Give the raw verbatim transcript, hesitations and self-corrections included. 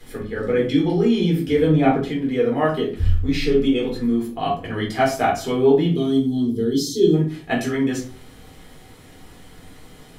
from here. But I do believe, given the opportunity of the market, we should be able to move up and retest that. So I will be buying long very soon, entering this